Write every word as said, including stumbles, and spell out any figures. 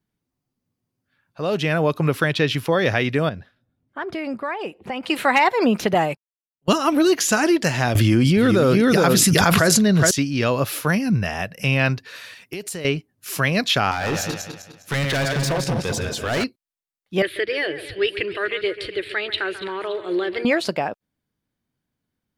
Hello, Jana. Welcome to Franchise Euphoria. How you doing? I'm doing great. Thank you for having me today. Well, I'm really excited to have you. You're the you're the, obviously the obviously president and C E O of FranNet, and it's a franchise yeah, yeah, yeah. franchise consulting business, right? Yes, it is. We converted it to the franchise model eleven years ago.